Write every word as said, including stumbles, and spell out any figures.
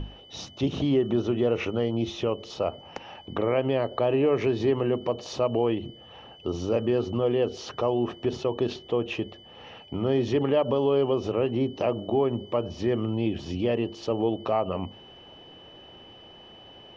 Стихия безудержная несется, громя, корежа землю под собой. За бездну лет скалу в песок источит, но и земля былое возродит, огонь подземный взъярится вулканом.